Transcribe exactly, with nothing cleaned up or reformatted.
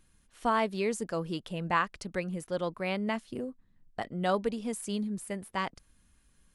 Five years ago he came back to bring his little grandnephew, but nobody has seen him since that.